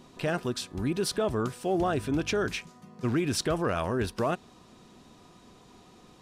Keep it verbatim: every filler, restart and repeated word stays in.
Catholics rediscover full life in the Church. The Rediscover Hour is brought